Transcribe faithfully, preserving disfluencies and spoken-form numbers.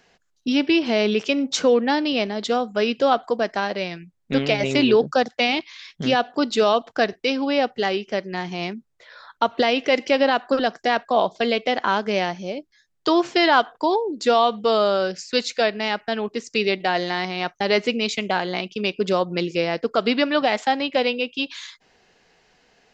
ये भी है, लेकिन छोड़ना नहीं है ना जॉब, वही तो आपको बता रहे हैं। तो हम्म, नहीं कैसे मुझे तो। लोग करते हैं कि हम्म। आपको जॉब करते हुए अप्लाई करना है। अप्लाई करके अगर आपको लगता है आपका ऑफर लेटर आ गया है, तो फिर आपको जॉब स्विच करना है, अपना नोटिस पीरियड डालना है, अपना रेजिग्नेशन डालना है कि मेरे को जॉब मिल गया है। तो कभी भी हम लोग ऐसा नहीं करेंगे कि